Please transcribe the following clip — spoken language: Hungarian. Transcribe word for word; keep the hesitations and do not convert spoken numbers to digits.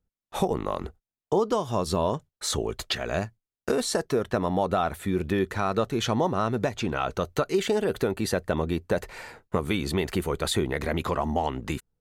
Honnan? Odahaza, szólt Csele. Összetörtem a madárfürdőkádat, és a mamám becsináltatta, és én rögtön kiszedtem a gittet. A víz mind kifolyt a szőnyegre, mikor a Mandi